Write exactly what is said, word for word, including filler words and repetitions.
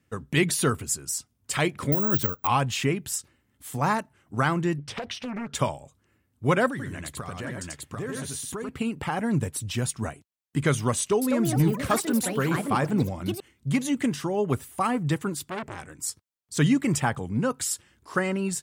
or big surfaces, tight corners or odd shapes, flat, rounded, textured, or tall. Whatever your, your next project, project, next project, there's a spray paint pattern that's just right. Because Rust-Oleum's new Custom Spray five in one gives you control with five different spray patterns. So you can tackle nooks, crannies,